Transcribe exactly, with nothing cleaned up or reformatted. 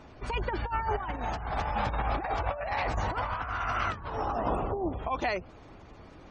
Take the far one. Let's do this. Okay.